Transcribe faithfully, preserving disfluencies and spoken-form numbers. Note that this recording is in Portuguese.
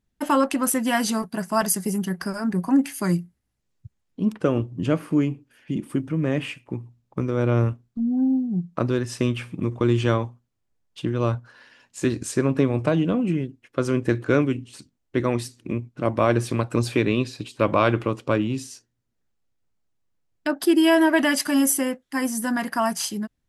Você falou que você viajou pra fora, você fez intercâmbio, como que foi? Então, já fui. Fui, fui pro México quando eu era Hum. adolescente no colegial. Tive lá. Você não tem vontade, não, de, de fazer um intercâmbio, de pegar um, es- um trabalho, assim, uma transferência de trabalho para outro país? Eu queria, na verdade, conhecer países da América Latina.